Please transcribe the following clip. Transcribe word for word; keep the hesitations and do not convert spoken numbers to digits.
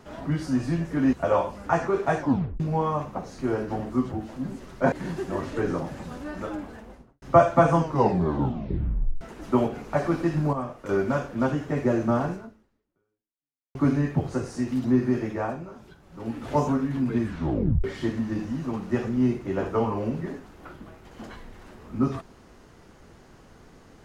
Plus les unes que les... Alors, à côté de moi, parce qu'elle m'en veut beaucoup. Non, je plaisante. Non. Pas, pas encore. Donc, à côté de moi, euh, Marika Gallman, on connaît pour sa série Mévé-Regan, donc trois volumes des jours chez Milady, dont le dernier est La Dent Longue. Notre